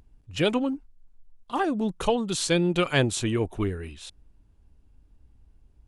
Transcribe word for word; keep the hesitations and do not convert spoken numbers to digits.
Gentlemen, I will condescend to answer your queries.